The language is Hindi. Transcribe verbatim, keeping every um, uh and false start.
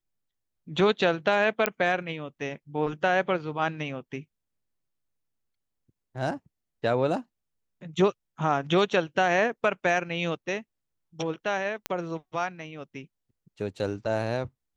जो चलता है पर पैर नहीं होते, बोलता है पर जुबान नहीं होती। हाँ, क्या बोला? जो हाँ, जो चलता है पर पैर नहीं होते, बोलता है पर जुबान नहीं होती। जो चलता है